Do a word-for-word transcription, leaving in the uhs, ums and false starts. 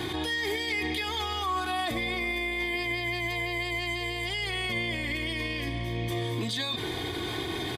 नहीं क्यों रही जब